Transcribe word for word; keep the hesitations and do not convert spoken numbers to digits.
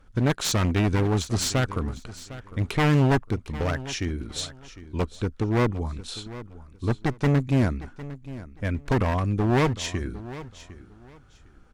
The next Sunday there was the sacrament, and Karen looked at the black shoes, looked at the red ones, looked at them again, and put on the red shoe.